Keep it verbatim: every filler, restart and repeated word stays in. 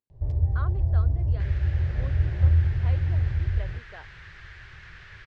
ఆమె సౌందర్యానికి, మూర్తిత్వం, ధైర్యానికి ప్రతీక.